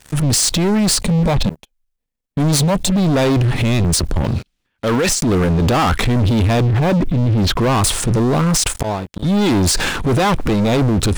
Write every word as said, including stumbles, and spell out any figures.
of a mysterious combatant who was not to be laid hands upon, a wrestler in the dark whom he had had in his grasp for the last five years without being able to